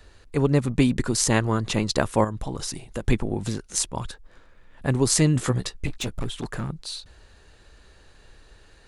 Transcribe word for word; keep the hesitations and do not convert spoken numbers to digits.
It will never be because San Juan changed our foreign policy that people will visit the spot, and will send from it picture postal cards.